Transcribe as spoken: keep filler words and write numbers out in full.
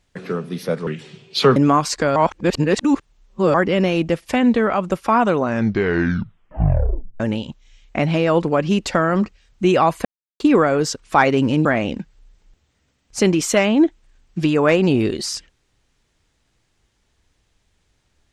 Director of the Federal Service in Moscow, and a defender of the fatherland, and hailed what he termed the authentic heroes fighting in Ukraine. Cindy Sain, V O A News.